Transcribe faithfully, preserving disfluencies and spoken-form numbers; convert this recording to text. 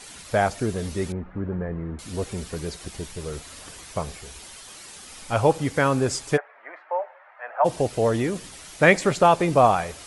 faster than digging through the menus looking for this particular function. I hope you found this tip useful and helpful for you. Thanks for stopping by.